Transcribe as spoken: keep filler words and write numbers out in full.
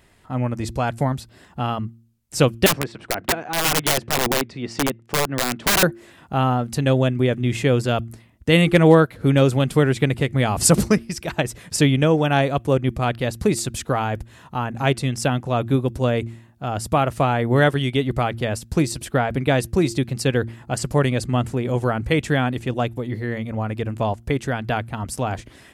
on one of these platforms. Um, so definitely subscribe. A lot of you guys probably wait till you see it floating around Twitter uh, to know when we have new shows up. They ain't going to work. Who knows when Twitter's going to kick me off. So please, guys, so you know when I upload new podcasts, please subscribe on iTunes, SoundCloud, Google Play, uh, Spotify, wherever you get your podcasts. Please subscribe. And, guys, please do consider uh, supporting us monthly over on Patreon if you like what you're hearing and want to get involved. Patreon.com slash